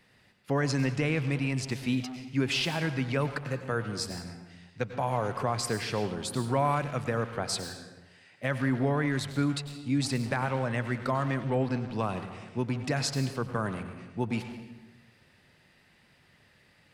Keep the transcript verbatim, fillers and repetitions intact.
For as in the day of Midian's defeat, you have shattered the yoke that burdens them, the bar across their shoulders, the rod of their oppressor. Every warrior's boot used in battle and every garment rolled in blood will be destined for burning, will be